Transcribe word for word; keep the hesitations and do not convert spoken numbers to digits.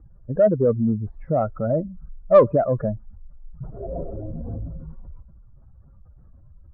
I gotta be able to move this truck, right? Oh, yeah, okay.